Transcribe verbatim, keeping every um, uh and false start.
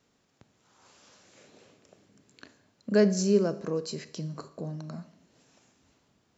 годзилла против кинг конга